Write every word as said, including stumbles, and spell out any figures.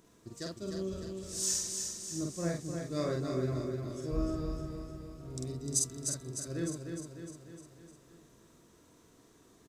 Театр направил на един спектакл Царева.